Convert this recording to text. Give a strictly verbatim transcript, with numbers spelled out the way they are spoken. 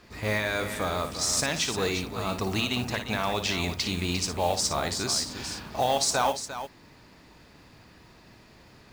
have uh, essentially uh, the leading technology in T Vs of all sizes, all cell